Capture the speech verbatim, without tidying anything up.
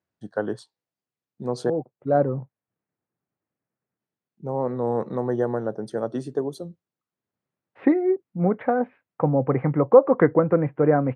musicales. No sé, Oh, claro. no no no me llaman la atención, ¿a ti sí te gustan? Sí, muchas, como por ejemplo Coco, que cuenta una historia